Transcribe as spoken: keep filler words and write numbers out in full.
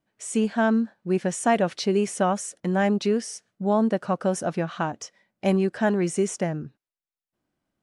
See ham, with a side of chili sauce and lime juice, warm the cockles of your heart, and you can't resist them.